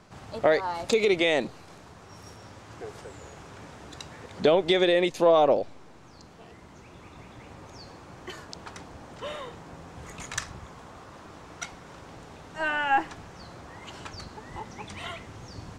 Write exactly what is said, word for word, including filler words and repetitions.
All right, kick it again. Don't give it any throttle. Uh.